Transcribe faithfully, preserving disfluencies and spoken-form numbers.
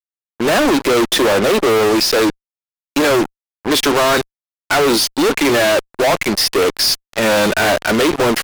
Now we go to our neighbor and we say, you know, Mister Ron, I was looking at walking sticks, and I, I made one for